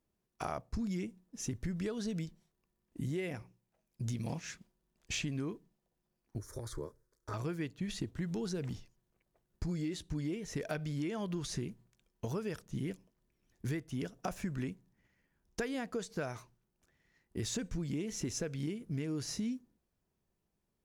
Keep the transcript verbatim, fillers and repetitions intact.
à Pouillet, c'est plus bien aux ébis. Hier, dimanche, Chino, ou François, a revêtu ses plus beaux habits. Pouiller, se pouiller, c'est habiller, endosser, revêtir, vêtir, affubler, tailler un costard. Et se pouiller, c'est s'habiller, mais aussi